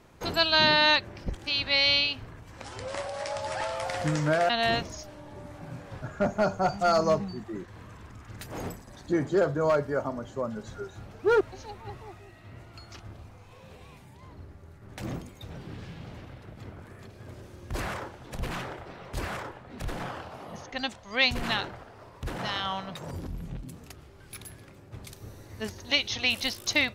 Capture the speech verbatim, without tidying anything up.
For the look, Phoebe. Menace. I love Phoebe. Dude, you have no idea how much fun this is. It's gonna bring that down. There's literally just two